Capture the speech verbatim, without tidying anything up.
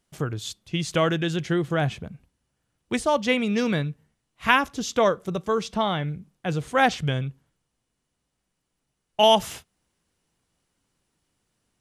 he started as a true freshman. We saw Jamie Newman have to start for the first time as a freshman off